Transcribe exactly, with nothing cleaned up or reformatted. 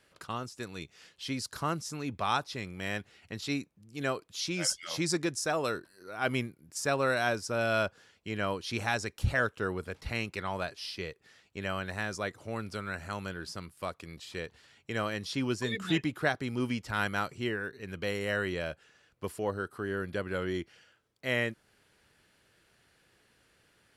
constantly. She's constantly botching, man. And she, you know, she's know. she's a good seller. I mean, seller as uh, you know, she has a character with a tank and all that shit, you know, and it has like horns on her helmet or some fucking shit, you know. And she was in Creepy Crappy Movie Time out here in the Bay Area before her career in W W E, and